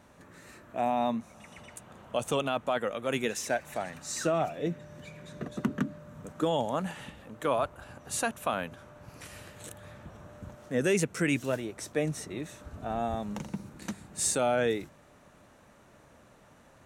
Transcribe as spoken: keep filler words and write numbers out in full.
Um, I thought, no, bugger it, I've got to get a sat phone. So, I've gone and got a sat phone. Now, these are pretty bloody expensive. Um, so,